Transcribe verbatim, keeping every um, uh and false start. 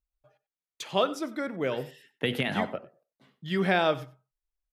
tons of goodwill. They can't you, help it. You have